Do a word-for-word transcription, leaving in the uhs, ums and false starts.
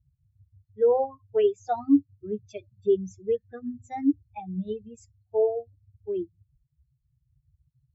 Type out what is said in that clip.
Lo Hui-sung, Richard James Wilkinson, and Mavis Ho Hui.